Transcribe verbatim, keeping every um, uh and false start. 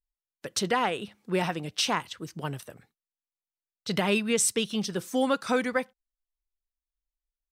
But today, we are having a chat with one of them. Today, we are speaking to the former co-director